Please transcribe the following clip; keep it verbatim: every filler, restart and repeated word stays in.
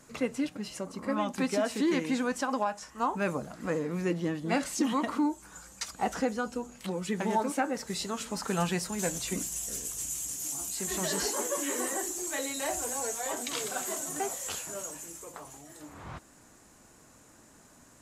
éclatée, je me suis sentie comme une petite cas, fille c'était... et puis je me tiens droite, non? Ben voilà, ouais, vous êtes bienvenue. Merci beaucoup. À très bientôt. Bon, je vais à vous bientôt. rendre ça parce que sinon je pense que l'ingé son il va me tuer. Je vais me changer. Bah, les lèvres, alors, ouais,